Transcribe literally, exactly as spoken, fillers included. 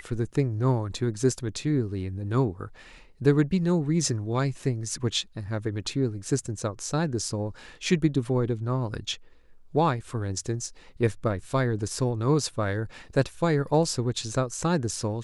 for the thing known to exist materially in the knower, there would be no reason why things which have a material existence outside the soul should be devoid of knowledge. Why, for instance, if by fire the soul knows fire, that fire also which is outside the soul